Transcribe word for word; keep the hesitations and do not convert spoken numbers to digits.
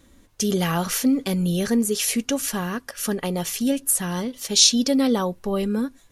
Die Larven ernähren sich phytophag von einer Vielzahl verschiedener Laubbäume